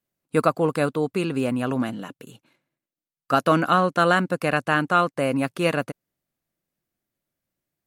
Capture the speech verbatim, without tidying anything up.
joka kulkeutuu pilvien ja lumen läpi. Katon alta lämpö kerätään talteen ja kierrätetään.